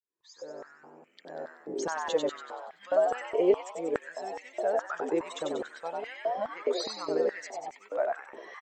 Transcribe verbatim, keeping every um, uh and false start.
საარჩევნო ერთ წლის დასაწყისად პარტიების ჩამოყალიბება ექვსი ნოემბრის რესპუბლიკურ პარტიად.